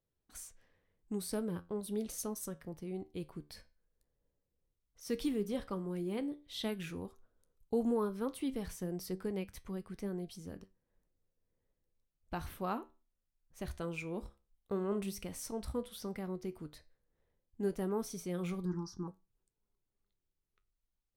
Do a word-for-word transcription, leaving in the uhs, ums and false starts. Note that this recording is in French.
Nous sommes à onze mille cent cinquante et une écoutes. Ce qui veut dire qu'en moyenne, chaque jour, au moins vingt-huit personnes se connectent pour écouter un épisode. Parfois, certains jours, on monte jusqu'à cent trente ou cent quarante écoutes, notamment si c'est un jour de lancement.